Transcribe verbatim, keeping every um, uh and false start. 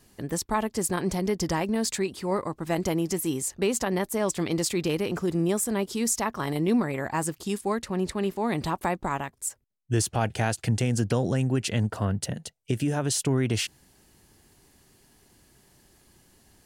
This product is not intended to diagnose, treat, cure, or prevent any disease. Based on net sales from industry data, including Nielsen I Q, Stackline, and Numerator as of Q four twenty twenty-four and top five products. This podcast contains adult language and content. If you have a story to share,